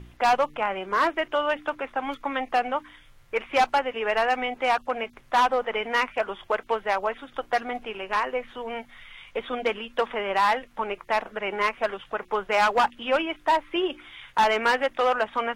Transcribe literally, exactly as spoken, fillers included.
que además de todo esto que estamos comentando, el CIAPA deliberadamente ha conectado drenaje a los cuerpos de agua. Eso es totalmente ilegal, es un es un delito federal conectar drenaje a los cuerpos de agua, y hoy está así. Además de todas las zonas